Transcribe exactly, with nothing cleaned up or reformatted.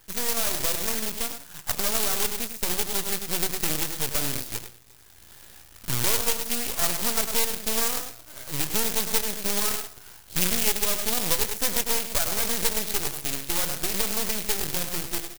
वर्गणीनुसार आपल्याला यावरती सर्व प्रोसेसमध्ये चेंजेस होताना दिसले. दरवर्षी अर्थ नसेल किंवा डिफेन्स असेल किंवा हिली एरिया किंवा बरेचसे जे काही पॅरामेडिकल असतील किंवा डीडब्ल्यूडीचे विद्यार्थ्यांचे